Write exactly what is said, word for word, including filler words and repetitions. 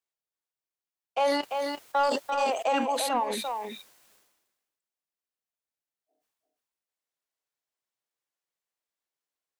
El, el, el, el buzón. El buzón.